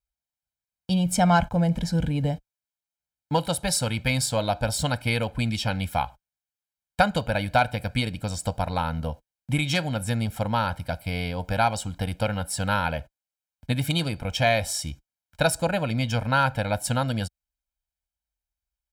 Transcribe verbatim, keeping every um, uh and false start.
Inizia Marco mentre sorride. Molto spesso ripenso alla persona che ero quindici anni fa. Tanto per aiutarti a capire di cosa sto parlando, dirigevo un'azienda informatica che operava sul territorio nazionale, ne definivo i processi, trascorrevo le mie giornate relazionandomi a